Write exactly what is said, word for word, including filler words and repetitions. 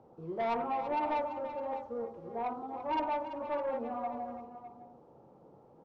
Il l'amour va sous la soupe, il l'amour va sous l'oignon.